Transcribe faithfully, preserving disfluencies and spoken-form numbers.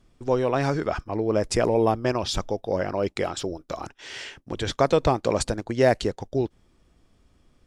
voi olla ihan hyvä. Mä luulen, että siellä ollaan menossa koko ajan oikeaan suuntaan. Mutta jos katsotaan tuollaista niin kuin jääkiekkokulttuuria,